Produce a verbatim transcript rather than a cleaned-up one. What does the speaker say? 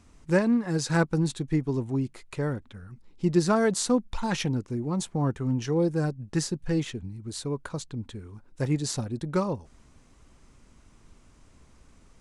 Then, as happens to people of weak character, he desired so passionately once more to enjoy that dissipation he was so accustomed to that he decided to go.